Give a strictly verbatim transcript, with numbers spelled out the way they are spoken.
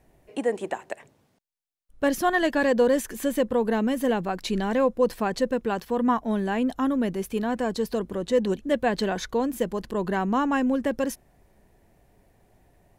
identitate. Persoanele care doresc să se programeze la vaccinare o pot face pe platforma online anume destinată acestor proceduri. De pe același cont se pot programa mai multe persoane.